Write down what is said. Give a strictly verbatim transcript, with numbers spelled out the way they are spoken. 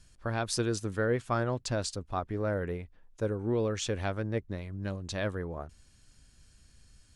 Perhaps it is the very final test of popularity that a ruler should have a nickname known to everyone.